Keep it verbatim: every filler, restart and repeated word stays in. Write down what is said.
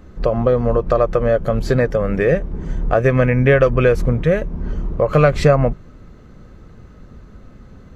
తొంభై మూడు తలతమయ కంపెనీ అయితే ఉంది. అదే మన ఇండియా డబ్బులు వేసుకుంటే ఒక లక్ష